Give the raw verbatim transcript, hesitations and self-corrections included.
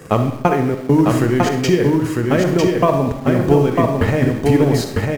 I'm not in the mood for this shit. I have no problem putting a bullet in your head if you don't